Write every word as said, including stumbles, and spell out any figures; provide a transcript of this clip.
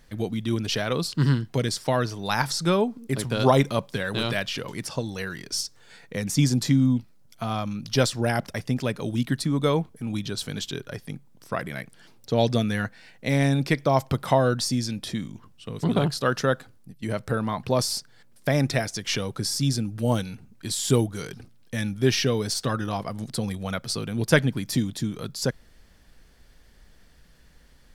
what we do in the shadows. Mm-hmm. But as far as laughs go, it's like right up there with yeah. that show. It's hilarious. And season two um, just wrapped, I think, like a week or two ago. And we just finished it, I think, Friday night. So all done there. And kicked off Picard season two. So if you okay. like Star Trek, if you have Paramount Plus, fantastic show because season one is so good. And this show has started off, it's only one episode, and well, technically two, two, uh, sec-